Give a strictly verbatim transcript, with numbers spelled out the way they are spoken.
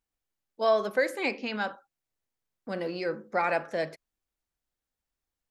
Well, the first thing that came up when you brought up the